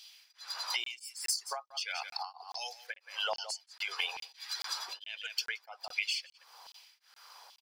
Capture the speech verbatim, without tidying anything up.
These structures are often lost during laboratory cultivation.